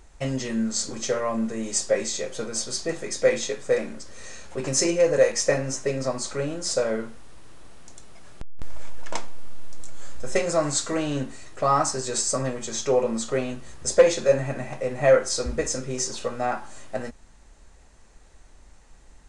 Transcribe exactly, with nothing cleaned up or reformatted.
engines which are on the spaceship, so the specific spaceship things. We can see here that it extends things on screen, so the things on screen class is just something which is stored on the screen. The spaceship then inherits some bits and pieces from that, and then